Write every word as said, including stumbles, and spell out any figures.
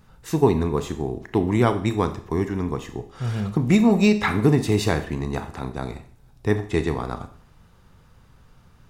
쓰고 있는 것이고 또 우리하고 미국한테 보여주는 것이고 음흠. 그럼 미국이 당근을 제시할 수 있느냐 당장에 대북 제재 완화가